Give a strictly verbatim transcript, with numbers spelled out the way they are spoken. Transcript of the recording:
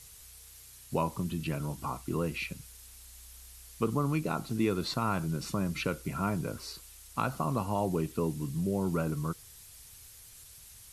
Welcome to general population. But when we got to the other side and it slammed shut behind us, I found a hallway filled with more red emergency.